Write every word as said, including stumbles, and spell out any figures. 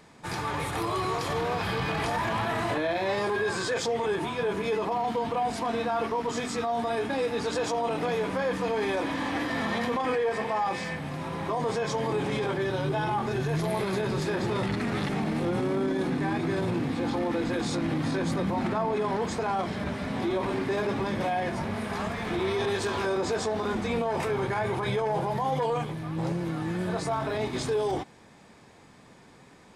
En dit is de zeshonderdvierenveertig van Anton Brandsma die naar de compositie in handen heeft. Nee, het is de zeshonderdtweeënvijftig weer. De man op de eerste plaats. Dan de zeshonderdvierenveertig en daarachter de zeshonderdzesenzestig. Uh, even kijken, zeshonderdzesenzestig van Douwe Jan Hoekstra die op een derde plek rijdt. Hier is het uh, de zeshonderdtien nog, even kijken van Johan van Malderen. En dan staat er eentje stil.